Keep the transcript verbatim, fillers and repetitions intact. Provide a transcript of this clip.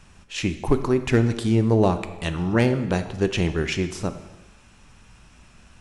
She quickly turned the key in the lock and ran back to the chamber she had slept.